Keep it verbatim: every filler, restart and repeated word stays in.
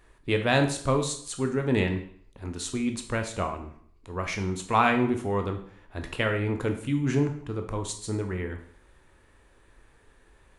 The advance posts were driven in, and the Swedes pressed on, the Russians flying before them and carrying confusion to the posts in the rear.